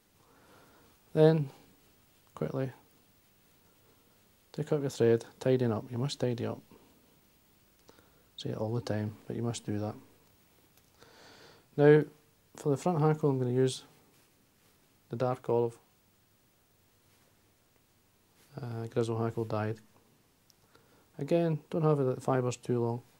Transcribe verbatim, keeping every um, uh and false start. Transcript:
Then, quickly, take up your thread, tidying up. You must tidy up. I say it all the time, but you must do that. Now, for the front hackle, I'm going to use the dark olive uh, grizzle hackle dyed. Again, don't have the fibres too long,